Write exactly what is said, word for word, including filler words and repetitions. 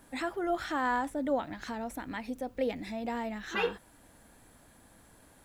ถ้าคุณลูกค้าสะดวกนะคะเราสามารถที่จะเปลี่ยนให้ได้นะคะ